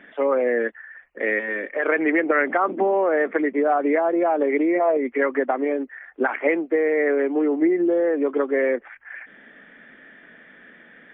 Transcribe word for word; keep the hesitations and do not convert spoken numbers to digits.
Eso es, eh, es rendimiento en el campo, es felicidad diaria, alegría, y creo que también la gente es muy humilde. Yo creo que